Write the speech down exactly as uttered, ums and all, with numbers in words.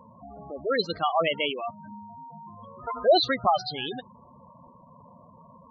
Well, where is the car? Okay, there you are. First free pass team.